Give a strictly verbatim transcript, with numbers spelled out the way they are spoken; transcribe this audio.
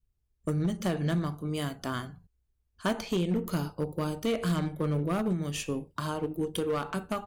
omu mita abiri makumi ataano. Hatihinduka okwate aha mukono gwa bumosho aha ruguuto rwa Upper